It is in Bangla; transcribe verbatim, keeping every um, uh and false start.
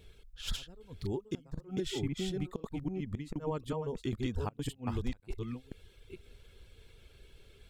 সাধারণত এই ধরনের শিপিং বিকল্পগুলি বেছে নেওয়ার জন্য একটি ধার্য মূল্য থাকে।